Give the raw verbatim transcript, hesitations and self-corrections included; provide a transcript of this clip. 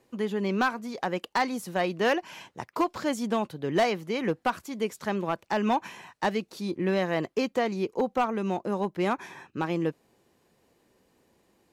Déjeuner mardi avec Alice Weidel, la coprésidente de l'A F D, le parti d'extrême droite allemand, avec qui le R N est allié au Parlement européen. Marine Le